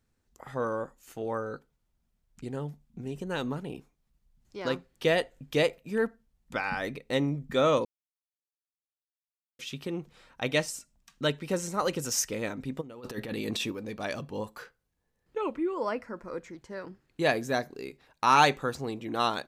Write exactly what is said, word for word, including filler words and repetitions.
her for, you know, making that money. Yeah. Like, get get your bag and go. She can, I guess, like, because it's not like it's a scam. People know what they're getting into when they buy a book. No, people like her poetry, too. Yeah, exactly. I personally do not.